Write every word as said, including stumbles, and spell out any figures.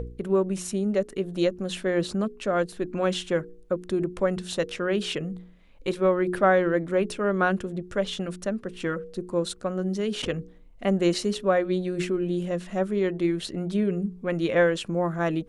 it will be seen that if the atmosphere is not charged with moisture up to the point of saturation, it will require a greater amount of depression of temperature to cause condensation, and this is why we usually have heavier dews in June when the air is more highly